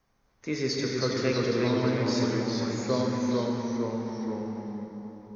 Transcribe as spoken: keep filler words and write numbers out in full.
This is to protect the loneliness from, from, from, from.